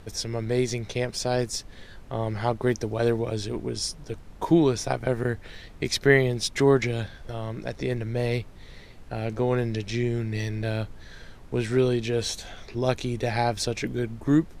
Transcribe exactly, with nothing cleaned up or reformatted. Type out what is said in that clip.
with some amazing campsites. Um, how great the weather was. It was the coolest I've ever experienced Georgia um, at the end of May, uh, going into June, and uh, was really just lucky to have such a good group.